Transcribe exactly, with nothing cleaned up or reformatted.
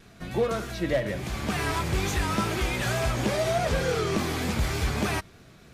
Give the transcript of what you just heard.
Город Челябинск.